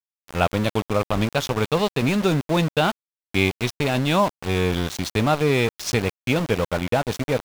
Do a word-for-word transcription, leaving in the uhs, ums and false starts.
la Peña Cultural Flamenca, sobre todo teniendo en cuenta que este año el sistema de selección de localidades y de